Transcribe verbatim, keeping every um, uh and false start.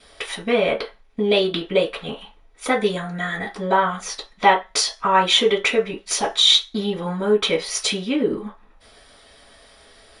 "Forbid, Lady Blakeney," said the young man at last, "that I should attribute such evil motives to you."